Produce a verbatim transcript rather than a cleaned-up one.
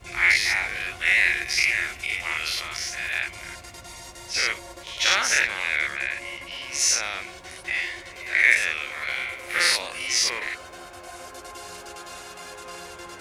I have a way to Sam in one songs that so Johnson he's um first of all he's so